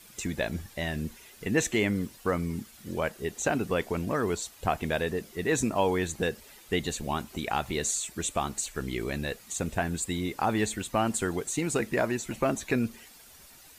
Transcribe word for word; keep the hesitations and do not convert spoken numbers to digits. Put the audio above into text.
to them. And in this game, from what it sounded like when Laura was talking about it, it, it isn't always that they just want the obvious response from you, and that sometimes the obvious response, or what seems like the obvious response, can